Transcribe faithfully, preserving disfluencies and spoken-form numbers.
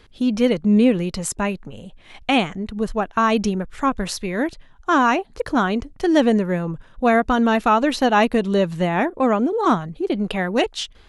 He did it merely to spite me, and, with what I deem a proper spirit, I declined to live in the room, whereupon my father said I could live there or on the lawn, he didn't care which.